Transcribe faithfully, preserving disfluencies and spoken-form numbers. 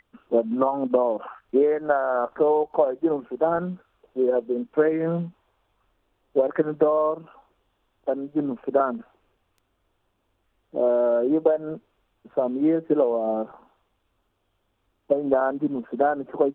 the long door. In uh, Kokoidin, Sudan, we have been praying, working the door, and in Sudan. Uh, even some years ago, when in Sudan, it's quite